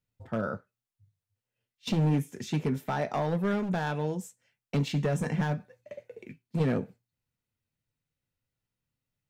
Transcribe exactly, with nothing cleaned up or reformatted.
her. She needs to, she can fight all of her own battles, and she doesn't have, you know,